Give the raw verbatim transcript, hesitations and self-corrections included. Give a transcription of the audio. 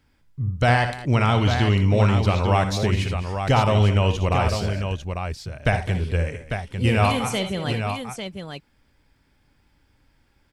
back when I was back doing mornings was on a rock station, on a rock God station, only knows what God I said. only knows what I said. Back in the day. Back in the day. You know, you didn't say anything like, you know, you didn't say anything like